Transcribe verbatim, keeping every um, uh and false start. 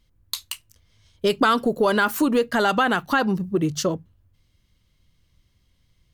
Ekpankukwo na food wey Calabar and Akwa Ibom people dey chop.